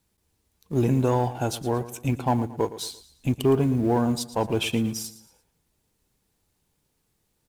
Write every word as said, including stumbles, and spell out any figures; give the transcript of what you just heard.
Lindahl has worked in comic books, including Warren's Publishing's